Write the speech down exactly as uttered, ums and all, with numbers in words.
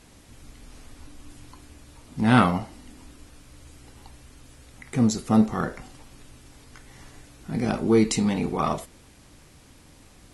Now comes the fun part. I got way too many wild